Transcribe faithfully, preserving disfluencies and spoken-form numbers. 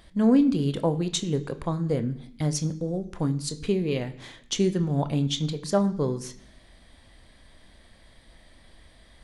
Nor indeed are we to look upon them as in all points superior to the more ancient examples,